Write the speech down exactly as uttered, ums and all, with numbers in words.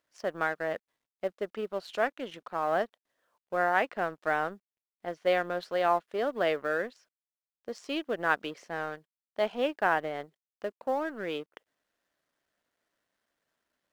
said Margaret, "if the people struck as you call it, where I come from, as they are mostly all field laborers, the seed would not be sown, the hay got in, the corn reaped."